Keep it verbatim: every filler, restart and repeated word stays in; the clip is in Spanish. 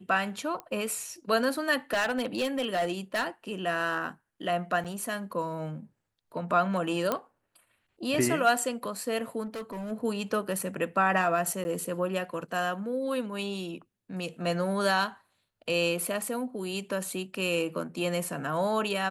Pancho es, bueno, es una carne bien delgadita que la, la empanizan con, con pan molido y eso lo Sí, hacen cocer junto con un juguito que se prepara a base de cebolla cortada muy, muy mi- menuda. Eh, se hace un juguito así que contiene zanahoria.